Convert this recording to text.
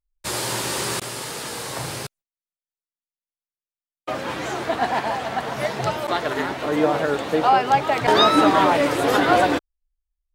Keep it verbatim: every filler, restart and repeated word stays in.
Are you on her Facebook? Oh, I like that guy.